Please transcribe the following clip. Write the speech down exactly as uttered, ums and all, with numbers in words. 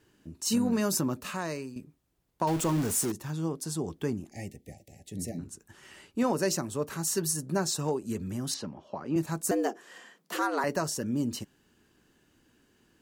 几乎没有什么太包装的事。他说这是我对你爱的表达，就这样子。因为我在想说他是不是那时候也没有什么话，因为他真的他来到神面前